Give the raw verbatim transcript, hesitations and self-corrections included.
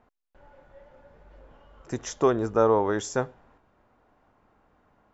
ты что не здороваешься